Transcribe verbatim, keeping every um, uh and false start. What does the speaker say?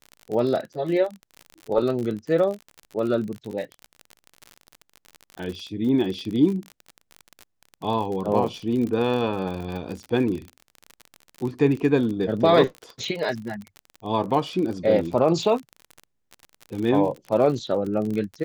ولا ايطاليا ولا انجلترا ولا البرتغال؟ عشرين عشرين اه هو اربعة اه وعشرين ده اسبانيا. قول تاني كده الاختيارات. اربعة وعشرين اسبانيا. اه اربعة وعشرين آه اسبانيا. فرنسا. تمام. اه فرنسا ولا انجلترا